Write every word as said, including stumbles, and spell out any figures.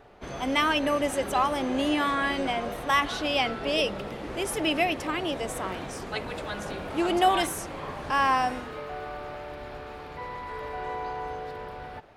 And now I notice it's all in neon and flashy and big. They used to be very tiny, the signs. Like which ones do you? You would notice. Um,